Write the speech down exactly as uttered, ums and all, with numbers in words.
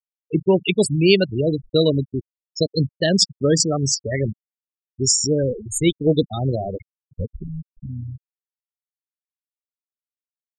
ik, was, ik was mee met heel de film. Ik, ik zat intens gefluisterd aan het scherm. Dus uh, zeker ook een aanrader.